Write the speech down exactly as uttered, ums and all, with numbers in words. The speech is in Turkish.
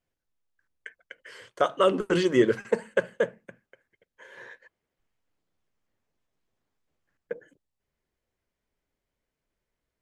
Tatlandırıcı diyelim.